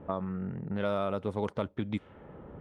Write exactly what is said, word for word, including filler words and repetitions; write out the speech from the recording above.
um, nella la tua facoltà il più difficile?